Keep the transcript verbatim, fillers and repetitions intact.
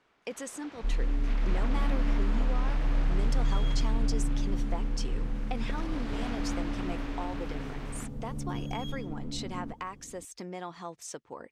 It's a simple truth. No matter who you are, mental health challenges can affect you, and how you manage them can make all the difference. That's why everyone should have access to mental health support.